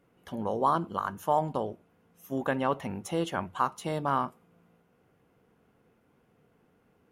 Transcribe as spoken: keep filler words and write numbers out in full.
銅鑼灣蘭芳道附近有停車場泊車嗎